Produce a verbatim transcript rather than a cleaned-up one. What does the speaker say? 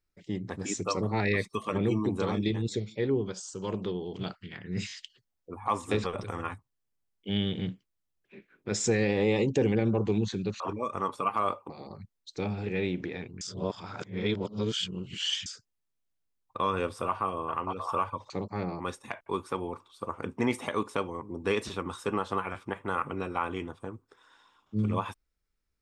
اكيد، بس أكيد طبعا، بصراحه هي أصل خارجين كانوا من كنتوا زمان عاملين يعني. موسم حلو، بس برضه لا يعني. الحظ بقى خفت. معاك. م- م. بس هي انتر ميلان برضه الموسم ده بصراحه أنا بصراحة. مستوى غريب يعني، بصراحه غريب ما اقدرش مش. اه هي بصراحة عاملة الصراحة. بصراحه. ما يستحقوا يكسبوا برضه بصراحة، الاتنين يستحقوا يكسبوا، ما اتضايقتش لما خسرنا عشان عارف إن إحنا عملنا اللي علينا، فاهم؟ فاللي هو